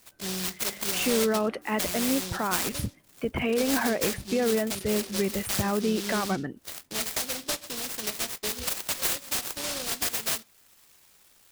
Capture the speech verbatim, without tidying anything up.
She wrote At Any Price, detailing her experiences with the Saudi government.